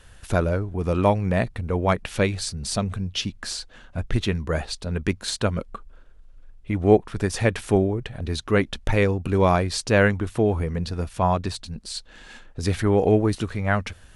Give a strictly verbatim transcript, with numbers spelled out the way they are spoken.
fellow with a long neck and a white face and sunken cheeks, a pigeon breast and a big stomach. He walked with his head forward and his great pale blue eyes staring before him into the far distance, as if he were always looking out